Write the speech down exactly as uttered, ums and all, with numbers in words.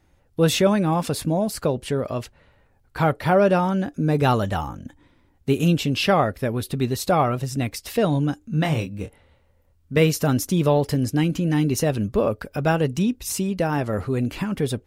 was showing off a small sculpture of Carcharodon Megalodon, the ancient shark that was to be the star of his next film, Meg, based on Steve Alten's nineteen ninety-seven book about a deep-sea diver who encounters a